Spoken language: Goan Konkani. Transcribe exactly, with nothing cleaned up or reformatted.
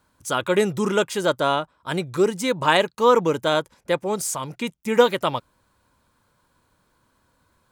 खर्चाकडेन दुर्लक्ष जाता आनी गरजेभायर कर भरतात तें पळोवन सामकी तिडक येता म्हाका.